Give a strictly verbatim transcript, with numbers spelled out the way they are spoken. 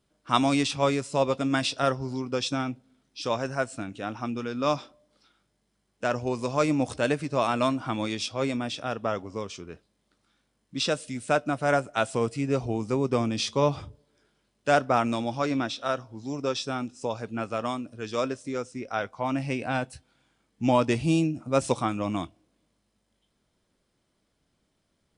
همایش‌های سابق مشعر حضور داشتن شاهد هستن که الحمدلله در حوزه‌های مختلفی تا الان همایش‌های مشعر برگزار شده. بیش از سیصد نفر از اساتید حوزه و دانشگاه در برنامه‌های مشعر حضور داشتند، صاحب نظران، رجال سیاسی، ارکان هیئت، مادحین و سخنرانان.